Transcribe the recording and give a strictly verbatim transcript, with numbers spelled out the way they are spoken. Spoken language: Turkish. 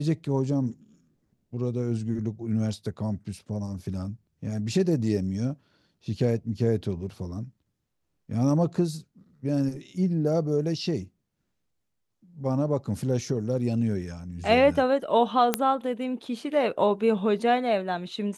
Diyecek ki hocam burada özgürlük, üniversite, kampüs falan filan. Yani bir şey de diyemiyor. Şikayet mikayet olur falan. Yani ama kız yani illa böyle şey. Bana bakın flaşörler yanıyor yani Evet üzerine. evet, o Hazal dediğim kişi de o bir hocayla evlenmiş. Şimdi